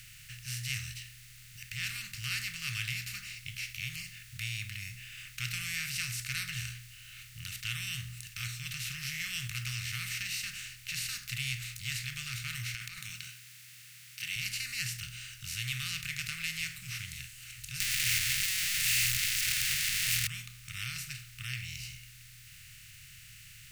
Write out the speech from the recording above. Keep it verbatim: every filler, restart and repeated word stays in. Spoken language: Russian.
сделать. На первом плане была молитва и чтение Библии, которую я взял с корабля. На втором – охота с ружьем, продолжавшаяся часа три, если была хорошая погода. Третье место занимало приготовление кушанья. Разных провизий.